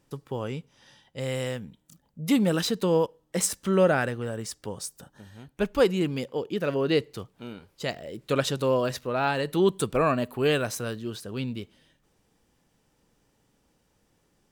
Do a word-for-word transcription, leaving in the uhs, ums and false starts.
poi eh, Dio mi ha lasciato esplorare quella risposta, uh-huh. per poi dirmi, oh, io te l'avevo detto, mm. cioè ti ho lasciato esplorare tutto, però non è quella la strada giusta, quindi